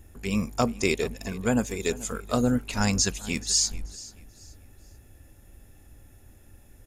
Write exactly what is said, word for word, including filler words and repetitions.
being updated and renovated for other kinds of use.